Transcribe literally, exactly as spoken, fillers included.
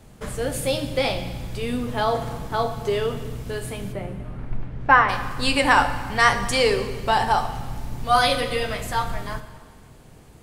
So the same thing. Do, help, help, do. They're the same thing. Fine, you can help. Not do, but help. Well, I either do it myself or not.